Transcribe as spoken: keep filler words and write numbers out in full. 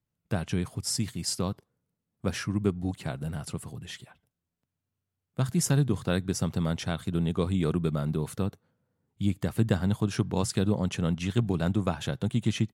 در جای خود سیخ ایستاد و شروع به بو کردن اطراف خودش کرد. وقتی سر دخترک به سمت من چرخید و نگاهی یارو به بنده افتاد، یک دفعه دهن خودش رو باز کرد و آنچنان جیغ بلند و وحشتناکی کشید